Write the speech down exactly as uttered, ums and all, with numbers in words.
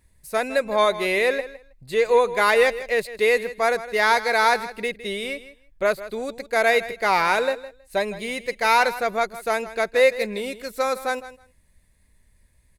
सन्न भऽ गेल जे ओ गायक स्टेज पर त्यागराज कृति प्रस्तुत करैत काल संगीतकार सभक संग कतेक नीक सँ संग